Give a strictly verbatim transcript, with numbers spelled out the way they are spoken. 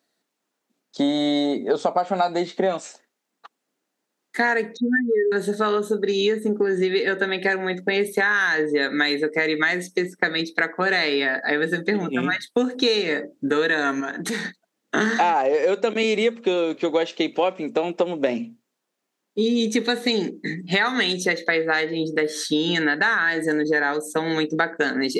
que eu sou apaixonado desde criança. Cara, que maneiro. Você falou sobre isso, inclusive eu também quero muito conhecer a Ásia, mas eu quero ir mais especificamente para a Coreia. Aí você me pergunta, uhum. mas por que dorama? Ah, eu, eu também iria, porque eu, que eu gosto de K-pop, então tamo bem. E, tipo assim, realmente as paisagens da China, da Ásia no geral, são muito bacanas.